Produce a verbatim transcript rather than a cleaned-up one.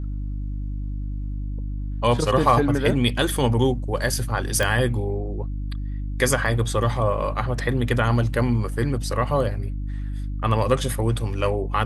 هو شفت بصراحة الفيلم أحمد ده؟ حلمي ألف مبروك وآسف على الإزعاج وكذا حاجة. بصراحة أحمد حلمي كده عمل كام فيلم بصراحة يعني، أنا ما أقدرش أفوتهم لو